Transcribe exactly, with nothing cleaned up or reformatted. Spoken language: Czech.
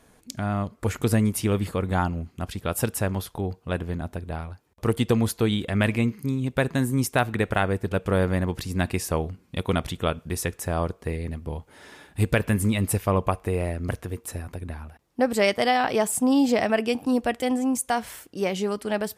poškození cílových orgánů, například srdce, mozku, ledvin a tak dále. Proti tomu stojí emergentní hypertenzní stav, kde právě tyhle projevy nebo příznaky jsou, jako například disekce aorty nebo hypertenzní encefalopatie, mrtvice a tak dále. Dobře, je teda jasný, že emergentní hypertenzní stav je životu nebezpečný